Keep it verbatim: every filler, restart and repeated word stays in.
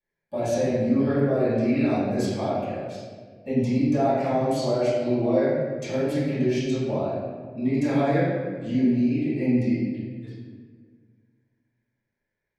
by saying you heard about Indeed on this podcast. Indeed.com slash Blue Wire. Terms and conditions apply. Need to hire? You need Indeed.